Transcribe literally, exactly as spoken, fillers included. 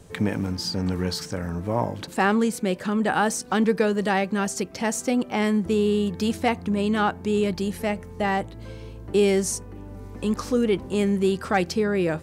commitments and the risks that are involved. Families may come to us, undergo the diagnostic testing, and the defect may not be a defect that is included in the criteria